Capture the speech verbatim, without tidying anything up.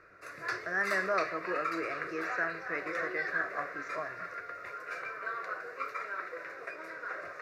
Another member of her group agreed and gave some credit suggestions of his own.